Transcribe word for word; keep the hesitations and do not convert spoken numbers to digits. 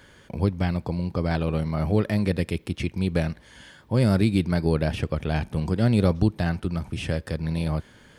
hogy bánok a munkavállalóimmal, hol engedek egy kicsit miben. Olyan rigid megoldásokat látunk, hogy annyira bután tudnak viselkedni néha.